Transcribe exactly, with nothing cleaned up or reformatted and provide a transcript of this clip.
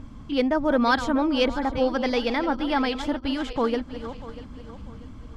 எந்த ஒரு மாற்றமும் ஏற்பட போவதில்லை என மத்திய அமைச்சர் பியூஷ் கோயல்